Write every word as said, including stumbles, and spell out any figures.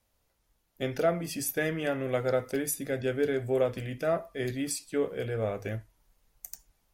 Entrambi i sistemi hanno la caratteristica di avere volatilità e rischio elevate.